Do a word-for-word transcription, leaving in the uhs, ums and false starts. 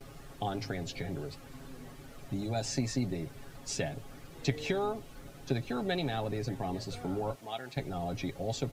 on transgenderism. The U S C C D said, to cure, to the cure of many maladies and promises for more modern technology also